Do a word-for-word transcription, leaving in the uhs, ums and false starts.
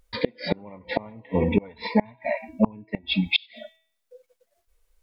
sticks, and when I'm trying to enjoy a snack, no intention of sharing.